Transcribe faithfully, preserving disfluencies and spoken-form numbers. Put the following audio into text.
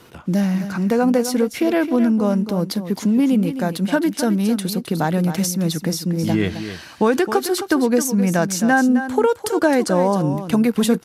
네, 강대강대치로 피해를 보는 건 또 어차피 국민이니까 좀 협의점이 조속히 마련이 됐으면 좋겠습니다. 예. 월드컵 소식도 보겠습니다. 지난 포르투갈전 경기 보셨죠?